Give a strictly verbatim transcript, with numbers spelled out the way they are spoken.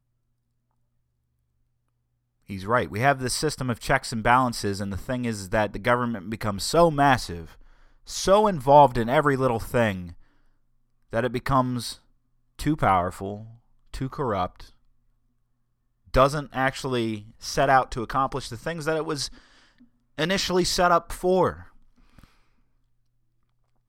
He's right. We have this system of checks and balances, and the thing is that the government becomes so massive, so involved in every little thing, that it becomes too powerful, too corrupt, doesn't actually set out to accomplish the things that it was initially set up for.